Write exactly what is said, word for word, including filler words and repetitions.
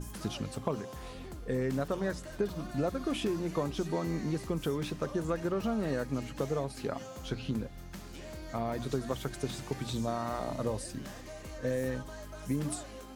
styczne, cokolwiek. Natomiast też dlatego się nie kończy, bo nie skończyły się takie zagrożenia jak na przykład Rosja czy Chiny. A i tutaj zwłaszcza chcę się skupić na Rosji. Więc